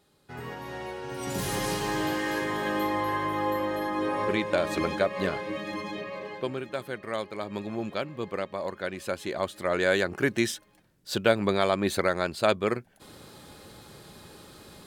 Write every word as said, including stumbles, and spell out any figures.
Berita selengkapnya. Pemerintah federal telah mengumumkan beberapa organisasi Australia yang kritis sedang mengalami serangan cyber